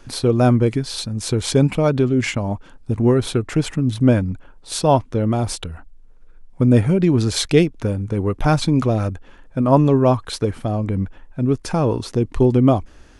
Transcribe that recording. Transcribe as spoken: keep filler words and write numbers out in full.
Sir Lambegus and Sir Centrai de Luchon, that were Sir Tristram's men, sought their master. When they heard he was escaped then, they were passing glad, and on the rocks they found him, and with towels they pulled him up.